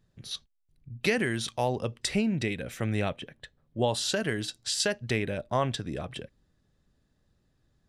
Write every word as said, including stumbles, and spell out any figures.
Getters all obtain data from the object, while setters set data onto the object.